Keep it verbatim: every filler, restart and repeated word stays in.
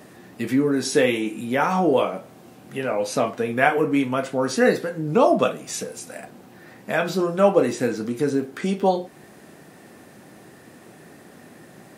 If you were to say Yahweh, you know, something, that would be much more serious. But nobody says that. Absolutely nobody says it, because if people